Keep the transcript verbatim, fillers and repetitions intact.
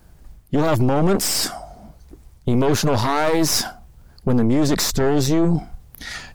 You'll have moments, emotional highs, when the music stirs you.